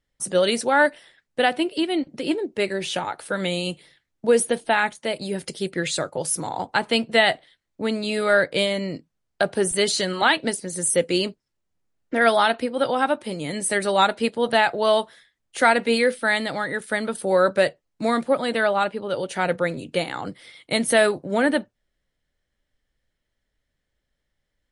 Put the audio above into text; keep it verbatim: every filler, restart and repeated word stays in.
responsibilities were. But I think even the even bigger shock for me was the fact that you have to keep your circle small. I think that when you are in a position like Miss Mississippi, there are a lot of people that will have opinions. There's a lot of people that will try to be your friend that weren't your friend before. But more importantly, there are a lot of people that will try to bring you down. And so one of the